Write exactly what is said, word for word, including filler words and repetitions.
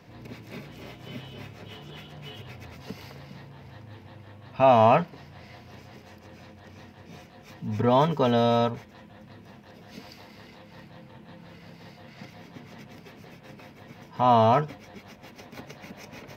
heart, brown color, heart,